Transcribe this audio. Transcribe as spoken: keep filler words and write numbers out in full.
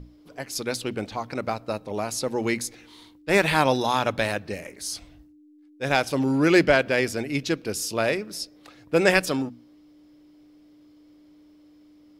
Exodus, we've been talking about that the last several weeks, they had had a lot of bad days. They had some really bad days in Egypt as slaves. Then they had some